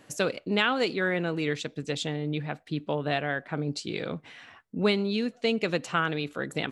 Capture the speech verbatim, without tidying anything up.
So now that you're in a leadership position and you have people that are coming to you, when you think of autonomy, for example,